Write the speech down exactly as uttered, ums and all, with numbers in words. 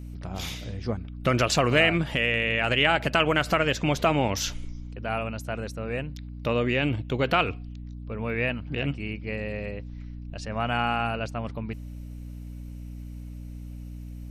Eh, Joan. Doncs el saludem. Eh, Adrià, ¿qué tal? Buenas tardes, ¿cómo estamos? ¿Qué tal? Buenas tardes, ¿todo bien? Todo bien. ¿Tú qué tal? Pues muy bien. Bien. Aquí que la semana la estamos compitiendo.